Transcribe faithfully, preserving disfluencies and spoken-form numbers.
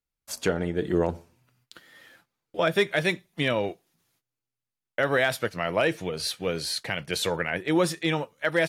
journey that you're on? Well, I think I think you know every aspect of my life was was kind of disorganized. It was you know every